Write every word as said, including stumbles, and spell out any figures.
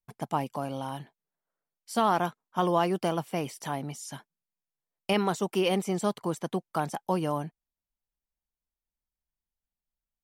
mutta paikoillaan. Saara haluaa jutella FaceTimeissa. Emma suki ensin sotkuista tukkaansa ojoon